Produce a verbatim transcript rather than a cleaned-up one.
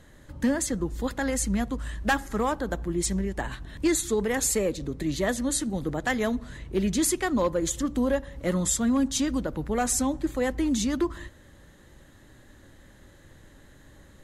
do fortalecimento da frota da Polícia Militar. E sobre a sede do trigésimo segundo Batalhão, ele disse que a nova estrutura era um sonho antigo da população que foi atendido